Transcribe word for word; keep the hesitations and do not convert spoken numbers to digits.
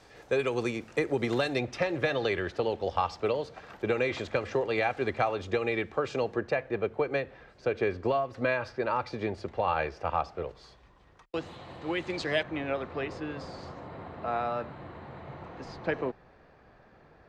that it will, be, it will be lending ten ventilators to local hospitals. The donations come shortly after the college donated personal protective equipment such as gloves, masks, and oxygen supplies to hospitals. With the way things are happening in other places, uh, this type of